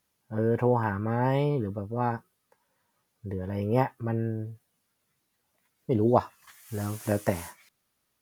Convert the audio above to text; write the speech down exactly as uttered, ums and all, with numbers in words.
เออ โทรหาไหม หรือแบบว่า หรืออะไรอย่างเงี้ย มัน ไม่รู้ว่ะ แล้ว แล้วแต่